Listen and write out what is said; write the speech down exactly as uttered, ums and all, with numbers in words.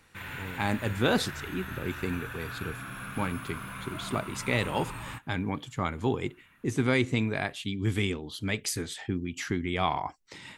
Mm. And adversity, the very thing that we're sort of wanting to sort of slightly scared of and want to try and avoid, is the very thing that actually reveals, makes us who we truly are.